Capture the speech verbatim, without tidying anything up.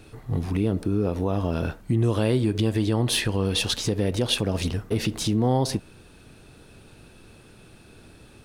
On voulait un peu avoir une oreille bienveillante sur, sur ce qu'ils avaient à dire sur leur ville. Effectivement, c'est